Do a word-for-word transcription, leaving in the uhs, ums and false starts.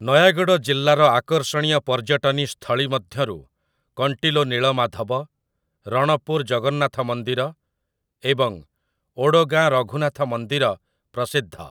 ନୟାଗଡ଼ ଜିଲ୍ଲାର ଆକର୍ଷଣୀୟ ପର୍ଯ୍ୟଟନୀ ସ୍ଥଳୀ ମଧ୍ୟରୁ କଣ୍ଟିଲୋ ନୀଳମାଧବ, ରଣପୁର ଜଗନ୍ନାଥ ମନ୍ଦିର ଏବଂ ଓଡ଼ଗାଁ ରଘୁନାଥ ମନ୍ଦିର ପ୍ରସିଦ୍ଧ ।